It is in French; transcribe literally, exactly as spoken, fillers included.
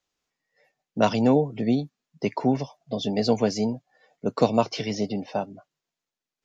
Marino, lui, découvre, dans une maison voisine, le corps martyrisé d'une femme.